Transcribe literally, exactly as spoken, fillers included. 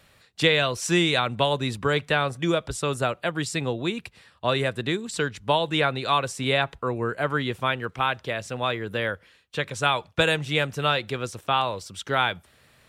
J L C on Baldy's Breakdowns. New episodes out every single week. All you have to do, search Baldy on the Odyssey app or wherever you find your podcasts. And while you're there, check us out. BetMGM tonight. Give us a follow. Subscribe.